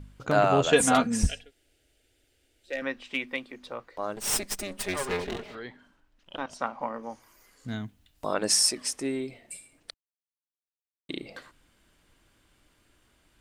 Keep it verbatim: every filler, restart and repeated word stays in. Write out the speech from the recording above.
Come to bullshit mountain. Damage do you think you took? Minus sixty, two thirty. That's not horrible. No. Minus sixty.